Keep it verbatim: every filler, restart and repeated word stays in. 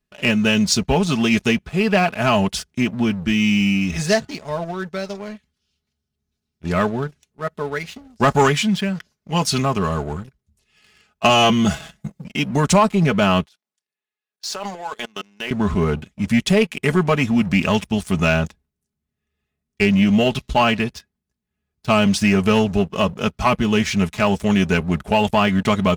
And then supposedly if they pay that out, it would be... Is that the R word, by the way? The R word? Reparations? Reparations, yeah. Well, it's another R word. Um, it, we're talking about somewhere in the neighborhood. If you take everybody who would be eligible for that and you multiplied it times the available uh, population of California that would qualify, you're talking about